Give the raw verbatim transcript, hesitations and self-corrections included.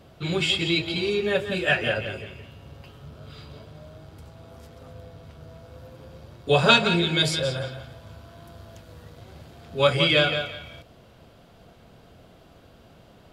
المشركين في أعيادهم. وهذه المسألة وهي